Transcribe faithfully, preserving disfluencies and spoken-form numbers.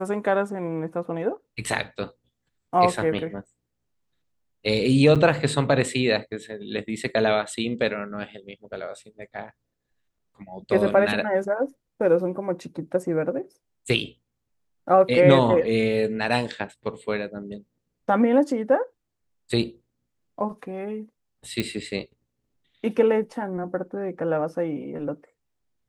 ¿Hacen caras en Estados Unidos? Exacto, Ah, ok, esas ok. mismas. Eh, y otras que son parecidas, que se les dice calabacín, pero no es el mismo calabacín de acá, como Que se todo parecen nar- a esas, pero son como chiquitas y verdes. Sí. Ah, ok, Eh, no, ok. eh, naranjas por fuera también. ¿También las chiquitas? Sí, Ok. sí, sí, sí. ¿Y qué le echan aparte de calabaza y elote?